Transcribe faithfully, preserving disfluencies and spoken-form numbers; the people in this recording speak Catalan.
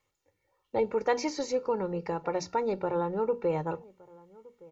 La importància socioeconòmica per a Espanya i per a la Unió Europea del